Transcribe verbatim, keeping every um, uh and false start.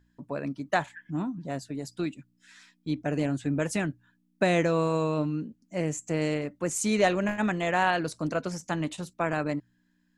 lo pueden quitar, ¿no? Ya eso ya es tuyo. Y perdieron su inversión. Pero, este, pues sí, de alguna manera los contratos están hechos para beneficiar